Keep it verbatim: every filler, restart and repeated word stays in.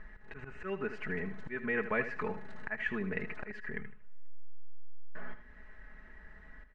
To fulfill this dream, we have made a bicycle actually make ice cream.